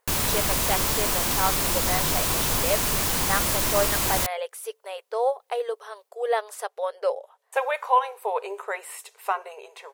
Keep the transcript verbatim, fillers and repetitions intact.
Chief Executive ng Childhood Dementia Initiative, na ang sektor ng pananaliksik na ito ay lubhang kulang sa pondo. So we're calling for increased funding into